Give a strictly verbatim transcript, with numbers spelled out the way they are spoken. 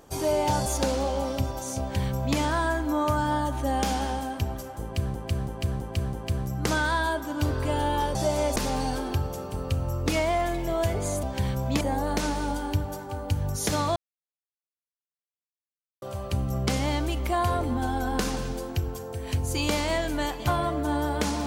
Pedazos, mi almohada, madrugada y él no es mi edad. Soy en mi cama, si él me ama.